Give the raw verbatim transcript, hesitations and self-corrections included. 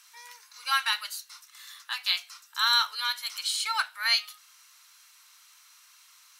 Eh, we're going backwards. Okay, uh, we're going to take a short break.